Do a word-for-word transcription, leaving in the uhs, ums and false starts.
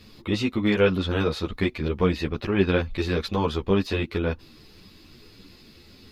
Isikukirjeldus on edastatud kõikidele politseipatrullidele, kes lisaks noorsoopolitseinikele